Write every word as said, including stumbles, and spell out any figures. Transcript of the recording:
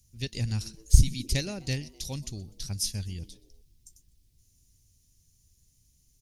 wird er nach Civitella del Tronto transferiert.